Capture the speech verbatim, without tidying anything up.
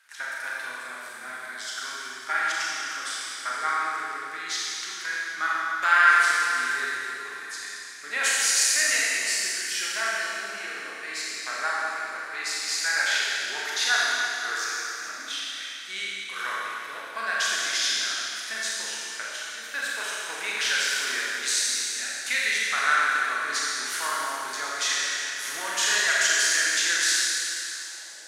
traktatowa wymaga zgody państw członkowskich. Parlament Europejski tutaj ma bardzo niewiele do powiedzenia. Ponieważ w systemie instytucjonalnym Unii Europejskiej Parlament Europejski stara się łokciami rozetknąć i robi to ponad czterdzieści lat. W ten sposób pracuje, w ten sposób powiększa swoje istnienie. Kiedyś Parlament Europejski był formą, powiedziałby się, włączenia przedstawicielstw